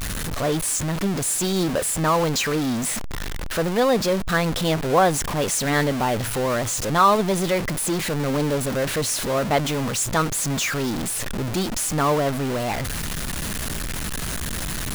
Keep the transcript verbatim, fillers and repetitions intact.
The place, nothing to see but snow and trees. For the village of Pine Camp was quite surrounded by the forest, and all the visitor could see from the windows of her first-floor bedroom were stumps and trees, with deep snow everywhere.